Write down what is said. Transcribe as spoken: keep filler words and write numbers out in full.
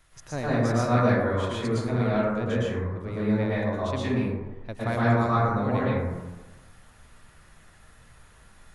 This time, my Sky girl, she was coming out of the bedroom of a young man called Jimmy at five o'clock in the morning.